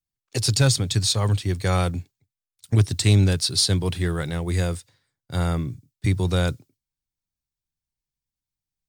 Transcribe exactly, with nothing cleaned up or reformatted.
it's a testament to the sovereignty of God with the team that's assembled here right now. We have um, people that